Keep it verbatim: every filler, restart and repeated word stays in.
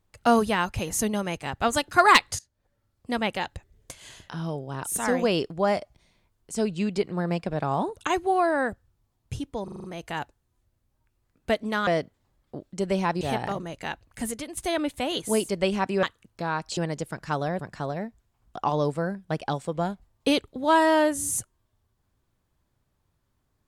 Oh, yeah. Okay. So no makeup. I was like, correct. No makeup. Oh, wow. Sorry. So wait, what? So you didn't wear makeup at all? I wore people makeup, but not. But did they have you hippo uh, makeup? Because it didn't stay on my face. Wait, did they have you? Got you in a different color? Different color, all over, like Elphaba. It was